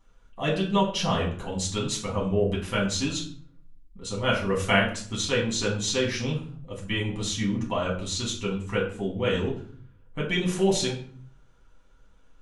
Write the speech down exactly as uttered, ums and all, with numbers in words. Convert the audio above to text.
I did not chide Constance for her morbid fancies. As a matter of fact, the same sensation of being pursued by a persistent, fretful whale had been forcing